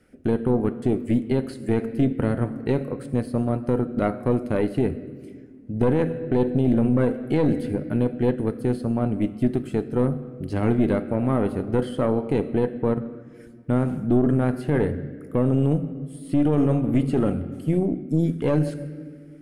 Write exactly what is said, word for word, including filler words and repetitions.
પ્લેટો વચ્ચે વી એક્સ વેગથી પ્રારંભ એક અક્ષને સમાંતર દાખલ થાય છે. દરેક પ્લેટની લંબાઈ એલ છે અને પ્લેટ વચ્ચે સમાન વિદ્યુત ક્ષેત્ર જાળવી રાખવામાં આવે છે. દર્શાવો કે પ્લેટ પરના દૂરના છેડે કણનું શિરોલંબ વિચલન ક્યુ ઈ એલ